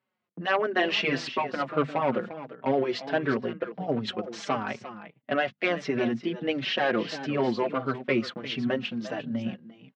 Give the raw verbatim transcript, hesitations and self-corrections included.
Now and then she has spoken of her father, always tenderly, but always with a sigh, and I fancy that a deepening shadow steals over her face when she mentions that name.